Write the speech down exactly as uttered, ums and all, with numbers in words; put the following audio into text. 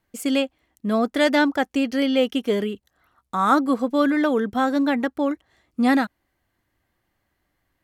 പാരീസിലെ നോത്ര ദാം കത്തീഡ്രലിലേക്ക് കേറി, ആ ഗുഹ പോലുള്ള ഉൾഭാഗം കണ്ടപ്പോൾ ഞാൻ